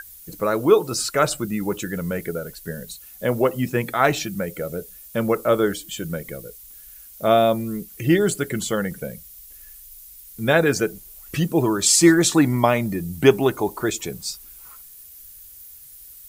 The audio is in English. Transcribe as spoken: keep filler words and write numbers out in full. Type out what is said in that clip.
But I will discuss with you what you're going to make of that experience and what you think I should make of it and what others should make of it. Um, here's the concerning thing, and that is that people who are seriously minded biblical Christians